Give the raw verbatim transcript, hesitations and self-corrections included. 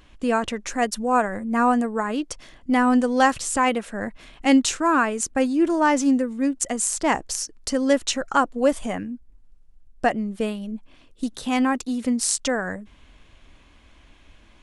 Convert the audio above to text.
The otter treads water, now on the right, now on the left side of her, and tries, by utilizing the roots as steps, to lift her up with him. But in vain. He cannot even stir.